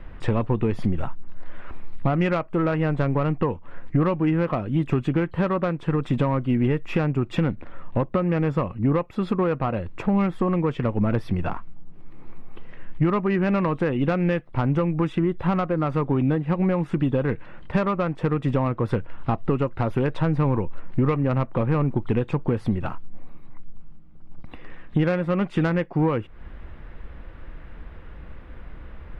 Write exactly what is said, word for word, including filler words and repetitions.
제가 보도했습니다. 아미르 압둘라히안 장관은 또 유럽의회가 이 조직을 테러단체로 지정하기 위해 취한 조치는 어떤 면에서 유럽 스스로의 발에 총을 쏘는 것이라고 말했습니다. 유럽의회는 어제 이란 내 반정부 시위 탄압에 나서고 있는 혁명수비대를 테러단체로 지정할 것을 압도적 다수의 찬성으로 유럽연합과 회원국들에 촉구했습니다. 이란에서는 지난해 구월